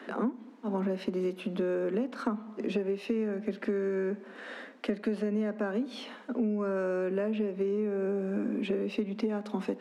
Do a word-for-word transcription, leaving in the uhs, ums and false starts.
un. Avant, j'avais fait des études de lettres. J'avais fait quelques, quelques années à Paris, où euh, là, j'avais, euh, j'avais fait du théâtre, en fait.